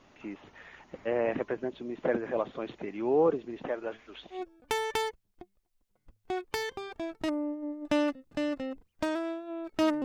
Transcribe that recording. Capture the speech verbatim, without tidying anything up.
é, representantes do Ministério das Relações Exteriores, Ministério da Justiça.